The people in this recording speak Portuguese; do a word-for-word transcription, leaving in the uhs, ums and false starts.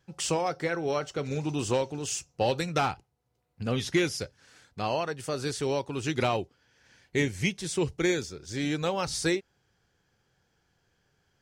que só a Quero Ótica Mundo dos Óculos podem dar. Não esqueça, na hora de fazer seu óculos de grau, evite surpresas e não aceite